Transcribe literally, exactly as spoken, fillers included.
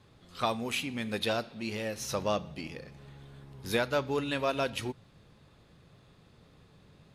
खामोशी में नजात भी है, सवाब भी है। ज़्यादा बोलने वाला झूठ